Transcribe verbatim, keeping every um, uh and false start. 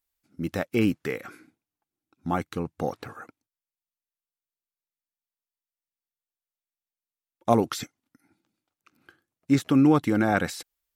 Mitä ei tee. Michael Porter. Aluksi. Istun nuotion ääressä